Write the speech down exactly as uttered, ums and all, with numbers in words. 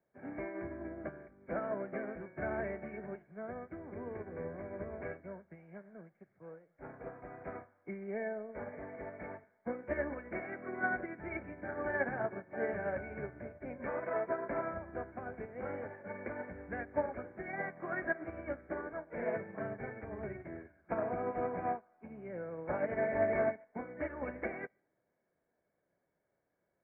Tá olhando pra ele rosnando. Ontem a noite foi. E eu, quando eu olhei pro lado e vi que não era você, aí eu fiquei mal, mal, mal, mal, só falei. Não é com você, é coisa minha, eu só não quero mais a noite. Oh, oh, oh, e eu, ai, ai, ai, quando eu olhei.